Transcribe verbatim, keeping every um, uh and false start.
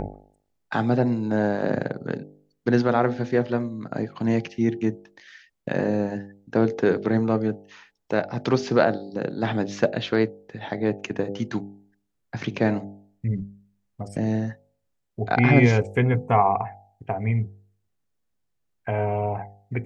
عامة آه، بالنسبة للعربي ففي أفلام أيقونية كتير جدا. آه، أنت قلت إبراهيم الأبيض. أنت هترص بقى ل- لأحمد السقا شوية حاجات كده، تيتو، أفريكانو. مم. مثلا. آه، وفي أحمد الس- الفيلم بتاع بتاع مين؟ آه